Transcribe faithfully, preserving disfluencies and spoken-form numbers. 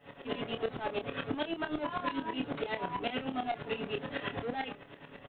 dito sa amin. May mga freebies yan. Merong mga freebies. Like,